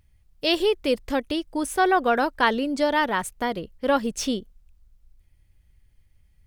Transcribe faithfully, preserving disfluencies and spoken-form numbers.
ଏହି ତୀର୍ଥଟି କୁଶଲଗଡ଼଼ କାଲିଞ୍ଜରା ରାସ୍ତାରେ ରହିଛି ।